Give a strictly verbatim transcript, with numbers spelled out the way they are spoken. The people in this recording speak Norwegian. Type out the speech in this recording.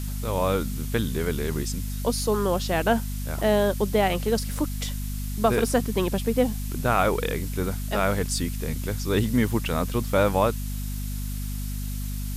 Det var veldig, veldig recent. Og så nå skjer det. Ja. Eh, og det er egentlig ganske fort. Bare det, for å sette ting i perspektiv. Det er jo egentlig det. Det er jo helt sykt egentlig. Så det gikk mye fortere enn jeg trodde, for jeg var